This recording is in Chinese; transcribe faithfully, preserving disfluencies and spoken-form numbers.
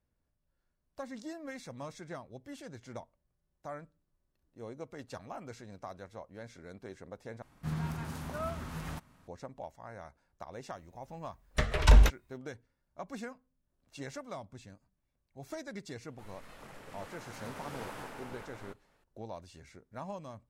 但是因为什么是这样，我必须得知道。当然有一个被讲烂的事情，大家知道，原始人对什么天上火山爆发呀、打雷下雨刮风啊，是对不对啊？不行，解释不了，不行，我非得给解释不可。哦，这是神发怒了，对不对？这是古老的解释。然后呢，